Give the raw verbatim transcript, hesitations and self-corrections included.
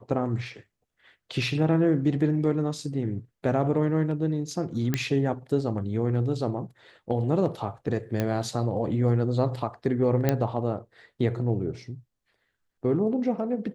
arttıran bir şey. Kişiler hani birbirini böyle nasıl diyeyim beraber oyun oynadığın insan iyi bir şey yaptığı zaman iyi oynadığı zaman onları da takdir etmeye veya sen o iyi oynadığı zaman takdir görmeye daha da yakın oluyorsun. Böyle olunca hani bir